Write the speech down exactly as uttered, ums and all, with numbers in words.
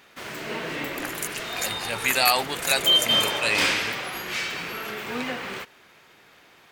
Já vira algo traduzível para ele, né?